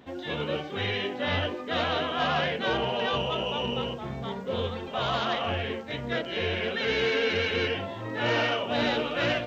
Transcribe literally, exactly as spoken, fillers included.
to the sweetest girl I know. Goodbye, Piccadilly.